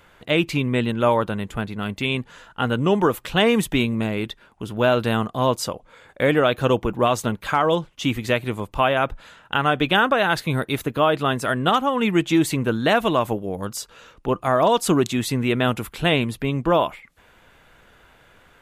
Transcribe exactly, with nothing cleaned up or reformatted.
eighteen million lower than in twenty nineteen, and the number of claims being made was well down also. Earlier I caught up with Rosalind Carroll, Chief Executive of P I A B, and I began by asking her if the guidelines are not only reducing the level of awards, but are also reducing the amount of claims being brought.